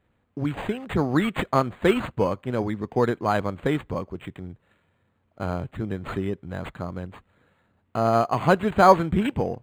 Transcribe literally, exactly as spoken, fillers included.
we seem to reach on Facebook. You know, we record it live on Facebook, which you can uh, tune in, see it, and ask comments. Uh, one hundred thousand people